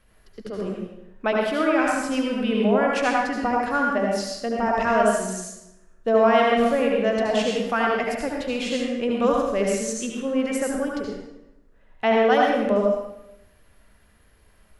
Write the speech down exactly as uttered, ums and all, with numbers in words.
Italy. My curiosity would be more attracted by convents than by palaces, though I am afraid that I should find expectation in both places equally disappointed, and life in both